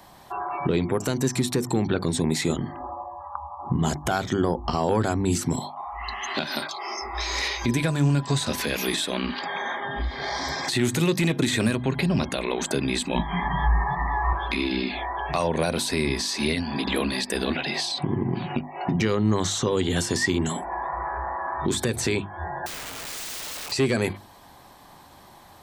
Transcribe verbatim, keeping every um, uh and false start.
Lo importante es que usted cumpla con su misión. Matarlo ahora mismo. Ajá. Y dígame una cosa, Ferrison. Si usted lo tiene prisionero, ¿por qué no matarlo usted mismo? Y ahorrarse cien millones de dólares. Yo no soy asesino. Usted sí. Sígame.